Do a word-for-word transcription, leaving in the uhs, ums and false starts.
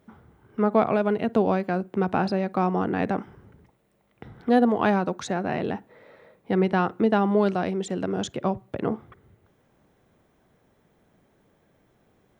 Mä koen olevan etuoikeutettu, että mä pääsen jakamaan näitä, näitä mun ajatuksia teille ja mitä, mitä on muilta ihmisiltä myöskin oppinut.